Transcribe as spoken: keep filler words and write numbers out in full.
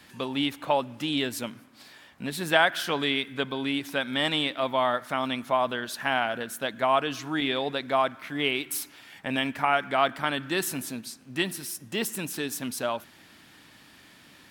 belief called deism. And this is actually the belief that many of our founding fathers had. It's that God is real, that God creates, and then God, God kind of distances, distances himself.